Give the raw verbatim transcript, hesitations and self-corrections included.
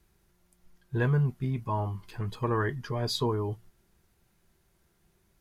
Lemon bee balm can tolerate dry soil.